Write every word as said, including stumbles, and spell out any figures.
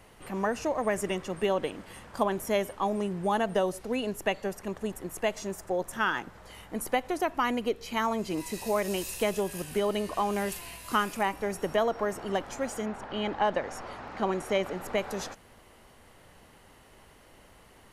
Commercial or residential building. Cohen says only one of those three inspectors completes inspections full time. Inspectors are finding it challenging to coordinate schedules with building owners, contractors, developers, electricians, and others. Cohen says inspectors